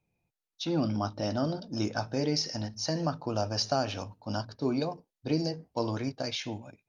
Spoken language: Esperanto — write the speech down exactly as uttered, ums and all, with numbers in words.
Ĉiun matenon li aperis en senmakula vestaĵo kun aktujo, brile poluritaj ŝuoj.